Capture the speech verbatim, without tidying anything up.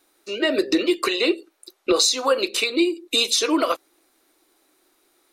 Tenna medden ikelli neɣ siwa nekkini i yettrun ɣef